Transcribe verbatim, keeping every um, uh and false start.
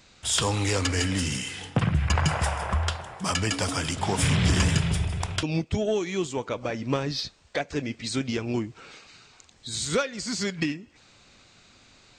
Songe Ambeli babetaka likofi te. Muturo yozwaka ba image quatrième épisode yango. Zwali susudi